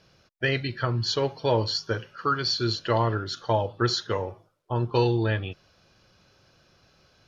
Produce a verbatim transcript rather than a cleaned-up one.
They become so close that Curtis's daughters call Briscoe "Uncle Lenny".